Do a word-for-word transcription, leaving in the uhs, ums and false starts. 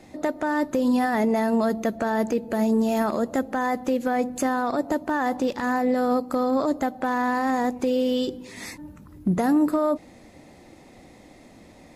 Utapati Nyanang, Utapati Panya, Utapati Vacha, Utapati Aloko, Utapati Dangho